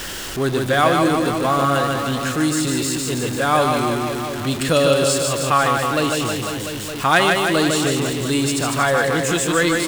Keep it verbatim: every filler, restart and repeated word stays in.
where the value of the bond decreases in the value because of high inflation. High inflation leads to higher interest rates